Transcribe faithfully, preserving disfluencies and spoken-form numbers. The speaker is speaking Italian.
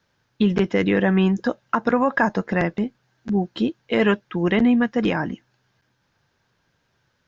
Il deterioramento ha provocato crepe, buchi e rotture nei materiali.